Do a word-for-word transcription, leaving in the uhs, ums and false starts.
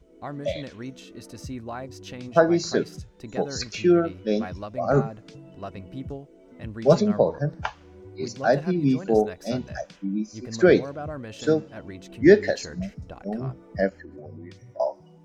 Our mission at Reach is to see lives changed by Christ together in community by loving God, loving people, and reaching What's important our world. Is I P v four and I P v six straight, so your customer don't have to worry about